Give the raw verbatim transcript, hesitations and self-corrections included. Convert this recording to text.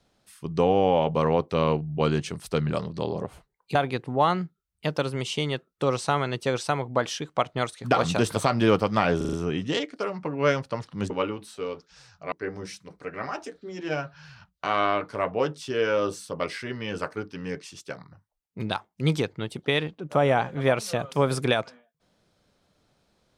до оборота более чем в сто миллионов долларов. Target One — это размещение то же самое на тех же самых больших партнерских да, площадках. Да, то есть на самом деле вот одна из идей, о которой мы поговорим, в том, что мы эволюцию от преимущественно в программатик в мире а к работе с большими закрытыми экосистемами. Да. Никит, ну теперь твоя версия, твой взгляд.